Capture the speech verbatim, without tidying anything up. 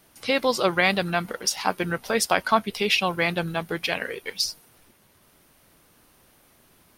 Tables of random numbers have been replaced by computational random number generators.